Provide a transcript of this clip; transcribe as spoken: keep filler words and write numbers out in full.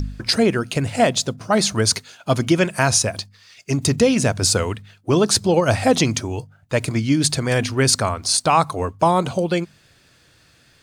A trader can hedge the price risk of a given asset. In today's episode, we'll explore a hedging tool that can be used to manage risk on stock or bond holding.